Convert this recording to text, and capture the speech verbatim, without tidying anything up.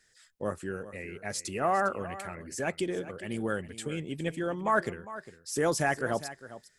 or if you're a S D R or an account executive or anywhere in between, even if you're a marketer, Sales Hacker helps